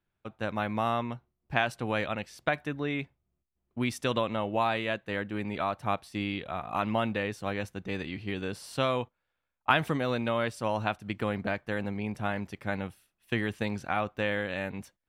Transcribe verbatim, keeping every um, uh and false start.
that my mom passed away unexpectedly. We still don't know why yet. They are doing the autopsy uh, on Monday, so I guess the day that you hear this. So I'm from Illinois, so I'll have to be going back there in the meantime to kind of figure things out there. And